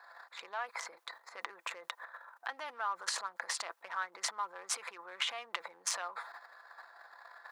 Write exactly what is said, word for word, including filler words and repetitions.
"She likes it," said Uhtred, and then rather slunk a step behind his mother as if he were ashamed of himself.